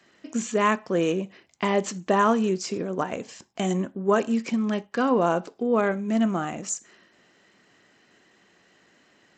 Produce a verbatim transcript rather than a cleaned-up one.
exactly adds value to your life and what you can let go of or minimize.